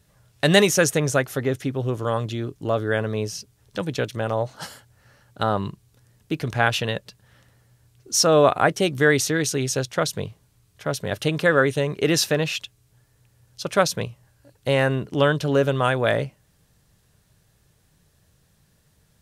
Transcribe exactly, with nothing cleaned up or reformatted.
And then he says things like, forgive people who have wronged you, love your enemies, don't be judgmental, um, be compassionate. So I take very seriously, he says, trust me, trust me. I've taken care of everything. It is finished. So trust me and learn to live in my way.